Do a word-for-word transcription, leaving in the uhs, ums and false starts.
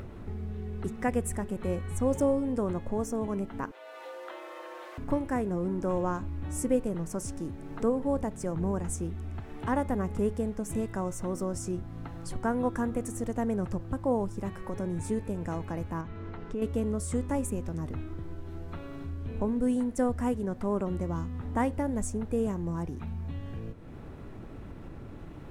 いっかげつかけて創造運動の構想を練った。今回の運動はすべての組織、同胞たちを網羅し、新たな経験と成果を創造し、所感を貫徹するための突破口を開くことに重点が置かれた経験の集大成となる。本部委員長会議の討論では大胆な進呈案もあり、